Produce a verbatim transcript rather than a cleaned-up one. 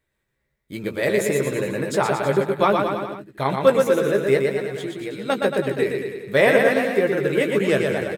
இங்க வேலை செய்யறவங்களை நினைச்சா கடுப்பாகுது. கம்பெனி செலவுல தேவையான விஷயத்தை எல்லாம் கத்துக்கிட்டு வேற வேலையை தேடுறதுலயே குறியா இருக்காங்க.